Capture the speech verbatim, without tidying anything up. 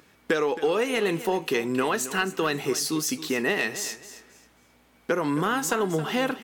Pero hoy el enfoque no es tanto en Jesús y quién es, pero más a la mujer